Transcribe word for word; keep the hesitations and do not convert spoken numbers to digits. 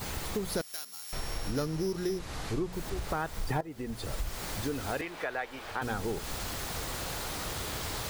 को सट्टामा लङ्गुरले रुखको पात झारिदिन्छ जुन हरिणका लागि खाना हो।